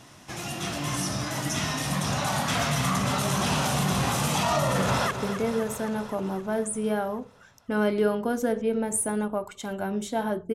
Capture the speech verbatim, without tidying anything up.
Pendeza sana kwa mavazi yao na waliongoza vyema sana kwa kuchangamsha hadhira.